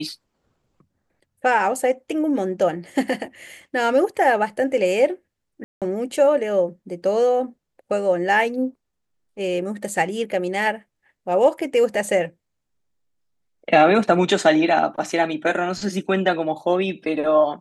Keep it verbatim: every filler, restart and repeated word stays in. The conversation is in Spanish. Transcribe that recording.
Pa, vos sabés, tengo un montón. No, me gusta bastante leer, mucho, leo de todo, juego online, eh, me gusta salir, caminar. ¿O a vos qué te gusta hacer? Eh, A mí me gusta mucho salir a pasear a mi perro, no sé si cuenta como hobby, pero